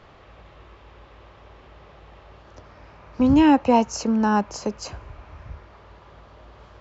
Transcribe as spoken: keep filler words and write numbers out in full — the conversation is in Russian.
меня опять семнадцать